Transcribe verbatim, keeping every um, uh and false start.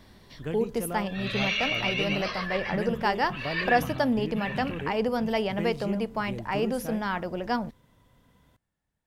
పూర్తి స్థాయి నీటి మట్టం ఐదు వందల తొంభై అడుగులు కాగా ప్రస్తుతం నీటి మట్టం ఐదు వందల ఎనభై తొమ్మిది పాయింట్ ఐదు సున్నా అడుగులుగా ఉంది.